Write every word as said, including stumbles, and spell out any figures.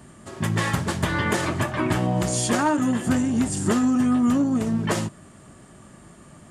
The shadow fades through the ruin.